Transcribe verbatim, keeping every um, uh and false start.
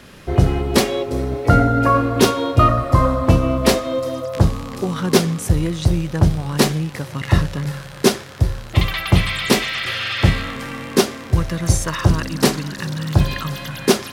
وغدا سيجري دمع عينيك فرحة، وترى السحائب بالأمان الأمطر.